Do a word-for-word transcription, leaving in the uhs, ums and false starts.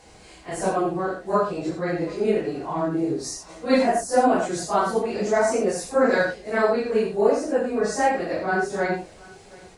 and someone work, working to bring the community our news. We've had so much response. We'll be addressing this further in our weekly Voice of the Viewer segment that runs during